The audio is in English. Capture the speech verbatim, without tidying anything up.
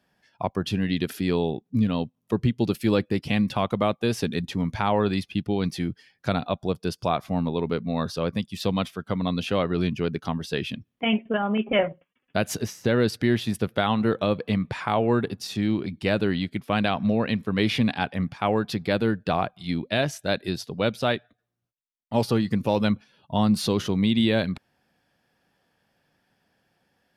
opportunity to feel, you know, for people to feel like they can talk about this and, and to empower these people and to kind of uplift this platform a little bit more. So I thank you so much for coming on the show. I really enjoyed the conversation. Thanks, Will. Me too. That's Sarah Spears. She's the founder of Empowered Together. You can find out more information at empowered together dot U S. That is the website. Also, you can follow them on social media.